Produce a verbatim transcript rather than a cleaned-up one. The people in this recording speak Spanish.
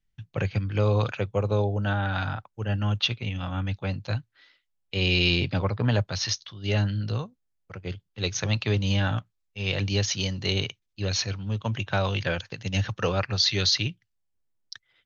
Por ejemplo, recuerdo una, una noche que mi mamá me cuenta, eh, me acuerdo que me la pasé estudiando, porque el, el examen que venía eh, al día siguiente iba a ser muy complicado y la verdad es que tenía que aprobarlo sí o sí.